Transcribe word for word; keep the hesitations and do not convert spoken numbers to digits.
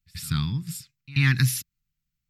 selves, and